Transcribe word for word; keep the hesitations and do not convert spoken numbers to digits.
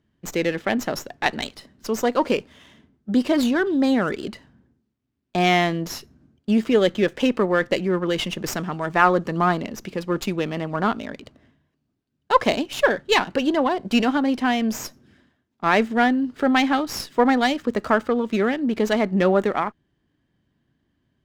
and stayed at a friend's house at night. So it's like, okay, because you're married and you feel like you have paperwork that your relationship is somehow more valid than mine is because we're two women and we're not married. Okay, sure, yeah. But you know what? Do you know how many times I've run from my house for my life with a car full of urine because I had no other option?